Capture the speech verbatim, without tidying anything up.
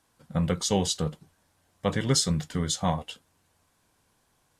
and exhausted, but he listened to his heart.